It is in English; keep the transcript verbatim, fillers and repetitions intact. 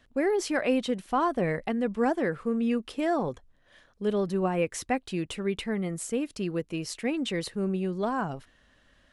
Where is your aged father and the brother whom you killed? Little do I expect you to return in safety with these strangers whom you love."